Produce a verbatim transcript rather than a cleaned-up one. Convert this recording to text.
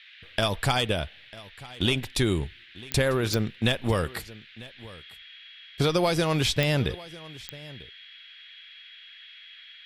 Al-Qaeda linked to terrorism network. Because otherwise they don't understand it.